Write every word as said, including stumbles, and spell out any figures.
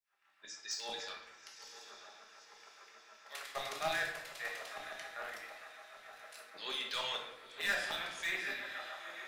This, this always happens. No, you don't. Yes, I'm phasing.